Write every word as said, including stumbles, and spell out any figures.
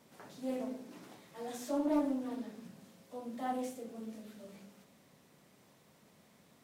Quiero, a la sombra de un ala, contar este cuento en flor.